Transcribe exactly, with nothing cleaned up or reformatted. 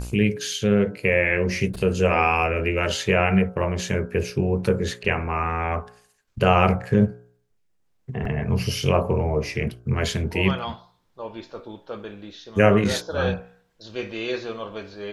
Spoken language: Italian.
Netflix che è uscita già da diversi anni, però mi è sempre piaciuta, che si chiama Dark. Eh, non so se la conosci, mai Come sentita? no? L'ho vista tutta, bellissima. Già Dovrebbe vista? essere svedese o norvegese.